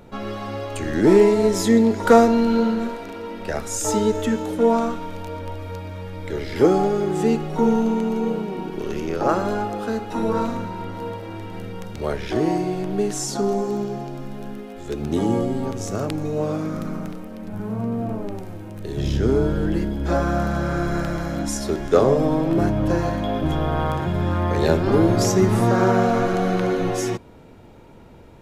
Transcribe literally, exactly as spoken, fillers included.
Tu es une conne, car si tu crois que je vais courir après toi, moi j'ai mes souvenirs à moi et je les passe dans ma tête, rien ne s'efface.